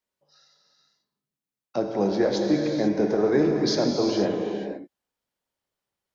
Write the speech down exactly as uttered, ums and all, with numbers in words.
Eclesiàstic entre Taradell i Sant Eugeni.